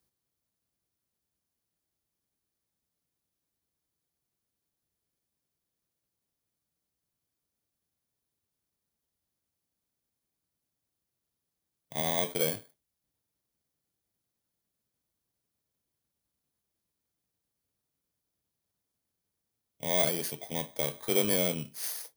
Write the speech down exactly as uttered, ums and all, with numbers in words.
아, 그래. 어, 알겠어. 고맙다. 그러면